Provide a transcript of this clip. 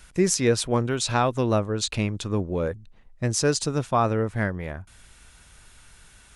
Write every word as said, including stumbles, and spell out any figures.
Theseus wonders how the lovers came to the wood, and says to the father of Hermia,